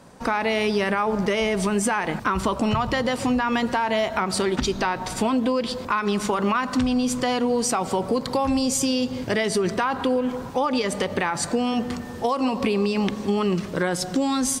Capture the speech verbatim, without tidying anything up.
care erau de vânzare. Am făcut note de fundamentare, am solicitat fonduri, am informat ministerul, s-au făcut comisii, rezultatul ori este prea scump, ori nu primim un răspuns.